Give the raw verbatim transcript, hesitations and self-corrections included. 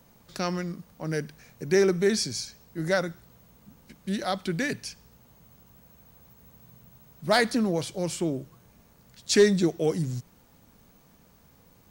Coming on a, a daily basis. You got to be up to date. Writing was also changing or evolving.